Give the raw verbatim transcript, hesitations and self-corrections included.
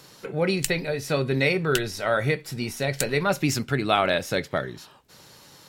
What do you think? So the neighbors are hip to these sex parties. They must be some pretty loud ass sex parties.